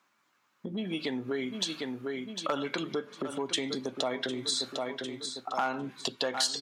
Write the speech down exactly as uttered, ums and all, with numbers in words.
Maybe we can wait. We can wait a little bit before changing the titles, the titles, and the text